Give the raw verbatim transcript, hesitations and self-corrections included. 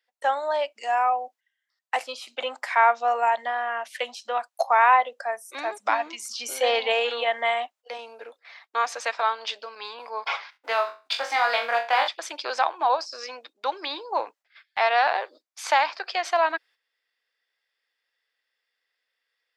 tão legal. A gente brincava lá na frente do aquário com as, uhum, com as Barbies de sereia, lembro, né? Lembro. Nossa, você falando de domingo, deu, tipo assim, eu lembro até, tipo assim, que os almoços em domingo era certo que ia ser lá na